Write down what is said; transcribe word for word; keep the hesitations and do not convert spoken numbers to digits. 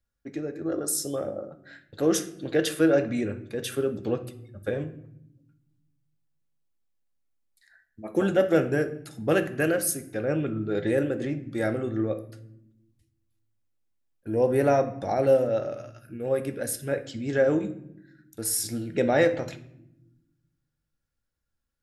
كده كده، بس ما ما كانوش ما كانتش فرقه كبيره، ما كانتش فرقه بطولات كبيره، فاهم. مع كل ده براندات، خد بالك ده نفس الكلام اللي ريال مدريد بيعمله دلوقتي، اللي هو بيلعب على ان هو يجيب اسماء كبيره قوي، بس الجماعيه بتاعت